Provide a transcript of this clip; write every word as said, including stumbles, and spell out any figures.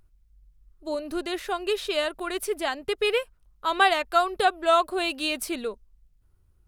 বন্ধুদের সঙ্গে শেয়ার করেছি জানতে পেরে আমার অ্যাকাউন্টটা ব্লক হয়ে গিয়েছিল।